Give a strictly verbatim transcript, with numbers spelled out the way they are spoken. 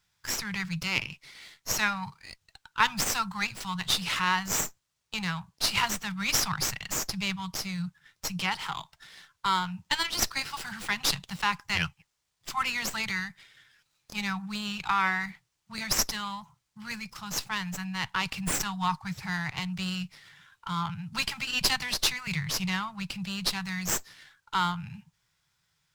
goes through it every day. So I'm so grateful that she has, you know, she has the resources to be able to to get help. Um, and I'm just grateful for her friendship. The fact that yeah. forty years later, you know, we are we are still really close friends, and that I can still walk with her and be, um, we can be each other's cheerleaders. You know, we can be each other's. Um,